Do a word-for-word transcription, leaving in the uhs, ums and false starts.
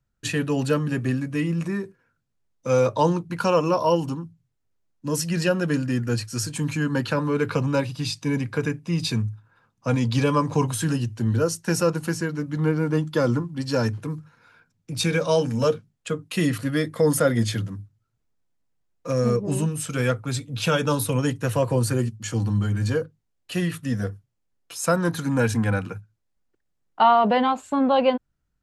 şehirde olacağım bile belli değildi. Ee, anlık bir kararla aldım. Nasıl gireceğim de belli değildi açıkçası. Çünkü mekan böyle kadın erkek eşitliğine dikkat ettiği için hani giremem korkusuyla gittim biraz. Tesadüf eseri de birilerine denk geldim. Rica ettim. İçeri aldılar. Çok keyifli bir konser geçirdim. Ee, Hı hı. Uzun süre yaklaşık iki aydan sonra da ilk defa konsere gitmiş oldum böylece. Keyifliydi. Sen ne tür dinlersin genelde? Aa, ben aslında